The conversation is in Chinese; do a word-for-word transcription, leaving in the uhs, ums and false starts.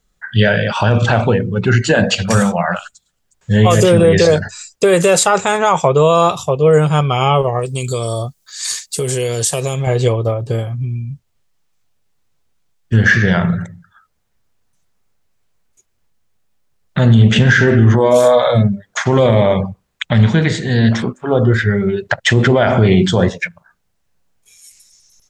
也好像不太会，我就是见挺多人玩的。哦，对对对对，在沙滩上好多好多人还蛮爱玩那个，就是沙滩排球的，对，嗯，对，是这样的。那你平时比如说，嗯，除了啊，你会呃，除除了就是打球之外，会做一些什么？